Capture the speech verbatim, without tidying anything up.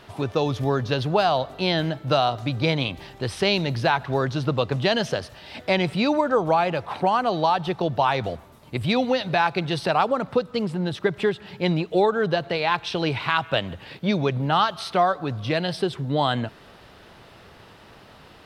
with those words as well, in the beginning, the same exact words as the book of Genesis. And if you were to write a chronological Bible, if you went back and just said, I want to put things in the scriptures in the order that they actually happened, you would not start with Genesis one.